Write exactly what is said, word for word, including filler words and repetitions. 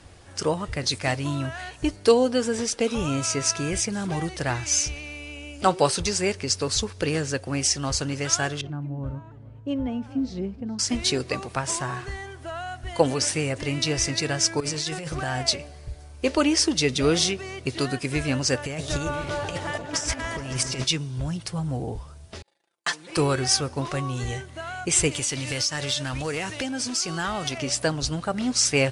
troca de carinho e todas as experiências que esse namoro traz. Não posso dizer que estou surpresa com esse nosso aniversário de namoro e nem fingir que não senti o tempo passar. Com você aprendi a sentir as coisas de verdade. E por isso o dia de hoje e tudo que vivemos até aqui é consequência de muito amor. Adoro sua companhia e sei que esse aniversário de namoro é apenas um sinal de que estamos num caminho certo.